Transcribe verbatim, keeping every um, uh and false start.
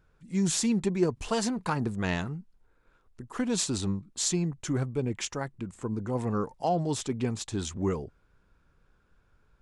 You seem to be a pleasant kind of man." The criticism seemed to have been extracted from the governor almost against his will.